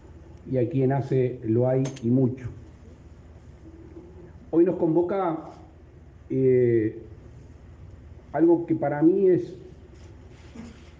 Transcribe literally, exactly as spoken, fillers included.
y a quien hace lo hay y mucho. Hoy nos convoca eh, algo que para mí es